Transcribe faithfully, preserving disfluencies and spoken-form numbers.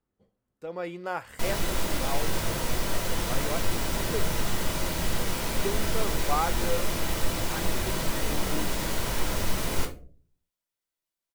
Estamos aí na reta final. Aí eu acho que tem uma vaga